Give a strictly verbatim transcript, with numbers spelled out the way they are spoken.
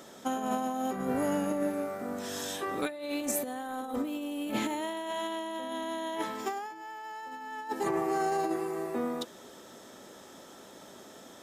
raise thou me heavenward.